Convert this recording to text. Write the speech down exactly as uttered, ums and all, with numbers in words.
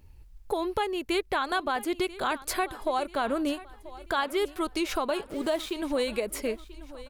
কোম্পানিতে টানা বাজেটে কাটছাঁট হওয়ার কারণে কাজের প্রতি সবাই উদাসীন হয়ে গেছে।